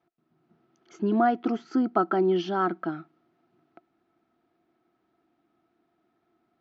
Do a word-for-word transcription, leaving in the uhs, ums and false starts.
Снимай трусы, пока не жарко.